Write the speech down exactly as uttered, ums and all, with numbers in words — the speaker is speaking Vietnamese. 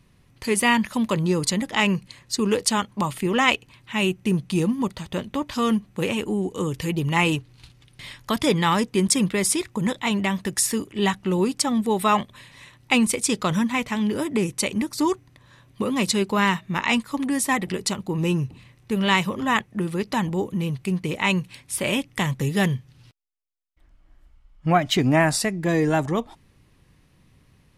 Thời gian không còn nhiều cho nước Anh, dù lựa chọn bỏ phiếu lại hay tìm kiếm một thỏa thuận tốt hơn với e u ở thời điểm này. Có thể nói tiến trình Brexit của nước Anh đang thực sự lạc lối trong vô vọng. Anh sẽ chỉ còn hơn hai tháng nữa để chạy nước rút. Mỗi ngày trôi qua mà Anh không đưa ra được lựa chọn của mình, tương lai hỗn loạn đối với toàn bộ nền kinh tế Anh sẽ càng tới gần. Ngoại trưởng Nga Sergei Lavrov